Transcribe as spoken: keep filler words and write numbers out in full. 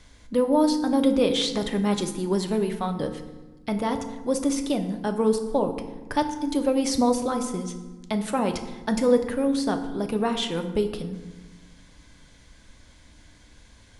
There was another dish that Her Majesty was very fond of, and that was the skin of roast pork cut into very small slices and fried until it curls up like a rasher of bacon.